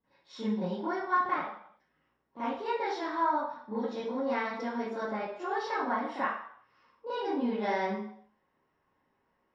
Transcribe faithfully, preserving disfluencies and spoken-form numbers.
是玫瑰花瓣。白天的时候，拇指姑娘就会坐在桌上玩耍。那个女人